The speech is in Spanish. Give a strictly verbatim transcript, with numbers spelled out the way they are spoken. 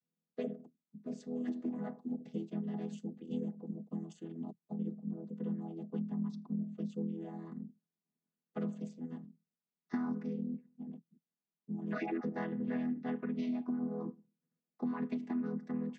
pero pues uno esperaba como que ella hablara de su vida, cómo conoció el novio, como, pero no, ella cuenta más cómo fue su vida profesional. Ah, ok. Como le quiero contar, le voy a contar porque ella como, como artista me gusta mucho.